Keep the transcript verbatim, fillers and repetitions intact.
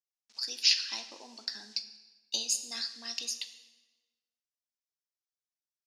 Briefschreiber unbekannt. Er ist nach Magister